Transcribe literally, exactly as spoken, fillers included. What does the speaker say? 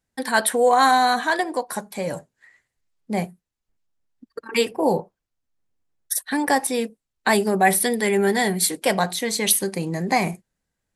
다 좋아하는 것 같아요. 네. 그리고 한 가지, 아, 이걸 말씀드리면은 쉽게 맞추실 수도 있는데,